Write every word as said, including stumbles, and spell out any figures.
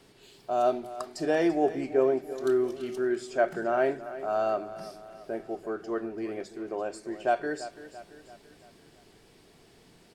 Um, today we'll be going through Hebrews chapter nine. Um, thankful for Jordan leading us through the last three chapters.